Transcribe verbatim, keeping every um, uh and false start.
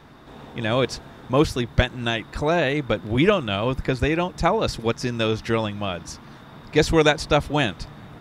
You know, it's mostly bentonite clay, but we don't know because they don't tell us what's in those drilling muds. Guess where that stuff went?